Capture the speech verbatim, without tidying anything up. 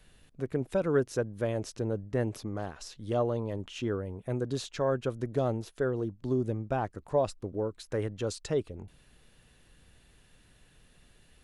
The Confederates advanced in a dense mass, yelling and cheering, and the discharge of the guns fairly blew them back across the works they had just taken.